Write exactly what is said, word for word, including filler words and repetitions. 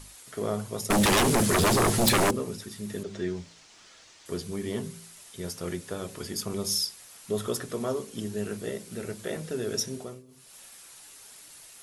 que va bastante bien, el proceso va funcionando, me estoy sintiendo, te digo, pues muy bien. Y hasta ahorita, pues sí, son las dos cosas que he tomado. Y de, re de repente, de vez en cuando,